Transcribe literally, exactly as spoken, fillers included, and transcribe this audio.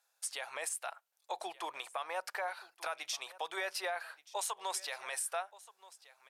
vzťah mesta, o kultúrnych pamiatkách, tradičných podujatiach, osobnostiach mesta